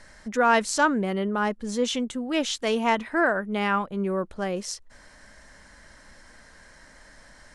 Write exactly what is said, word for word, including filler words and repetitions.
drive some men in my position to wish they had her now in your place.